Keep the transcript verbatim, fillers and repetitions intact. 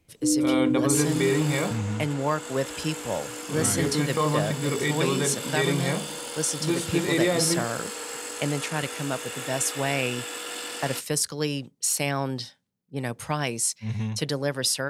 is if you listen and work with people, listen to the, the employees of government, listen to the people that you serve, and then try to come up with the best way at a fiscally sound, you know, price mm-hmm. to deliver service.